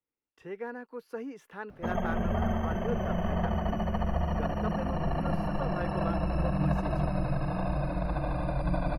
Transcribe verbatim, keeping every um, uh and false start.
ठेगानाको सही स्थान फेला पार्नमा अन्योन्य भएका पनि गन्तव्यमा पुग्न सफल भएकोमा म खुसी छु।